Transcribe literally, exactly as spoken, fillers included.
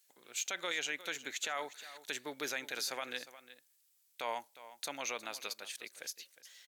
z czego, jeżeli ktoś by chciał, ktoś byłby zainteresowany, to co może od nas dostać w tej kwestii.